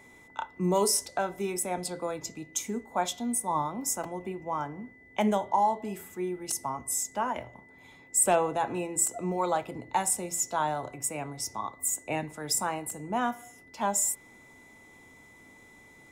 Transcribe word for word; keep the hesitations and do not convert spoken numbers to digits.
Most of the exams are going to be two questions long, some will be one, and they'll all be free response style. So that means more like an essay style exam response. And for science and math tests,